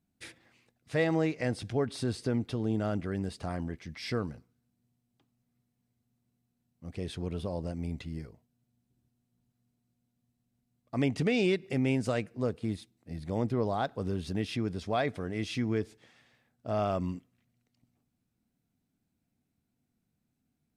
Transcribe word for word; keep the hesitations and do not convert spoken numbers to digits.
family and support system to lean on during this time, Richard Sherman. Okay, so what does all that mean to you? I mean, to me, it, it means like, look, he's he's going through a lot, whether there's an issue with his wife or an issue with, um,